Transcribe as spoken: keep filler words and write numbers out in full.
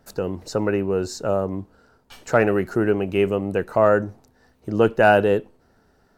Somebody was um, trying to recruit him and gave him their card. He looked at it,